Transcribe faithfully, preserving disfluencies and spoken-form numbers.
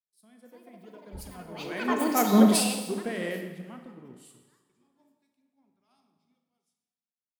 é defendida pelo senador Wellington Fagundes, do P L de Mato Grosso.